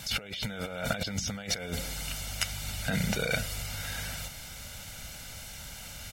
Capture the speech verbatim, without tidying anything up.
illustration of uh, Ajahn Sumedho, and uh,